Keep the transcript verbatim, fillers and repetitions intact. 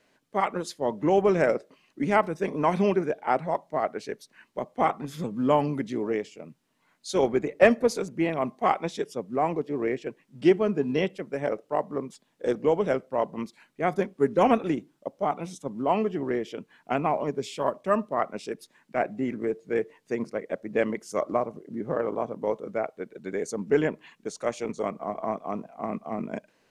Partners for global health, we have to think not only of the ad hoc partnerships, but partnerships of longer duration. So with the emphasis being on partnerships of longer duration, given the nature of the health problems, uh, global health problems, you have to think predominantly of partnerships of longer duration and not only the short-term partnerships that deal with the things like epidemics. A lot of, we heard a lot about that today, some brilliant discussions on, on, on, on, on uh,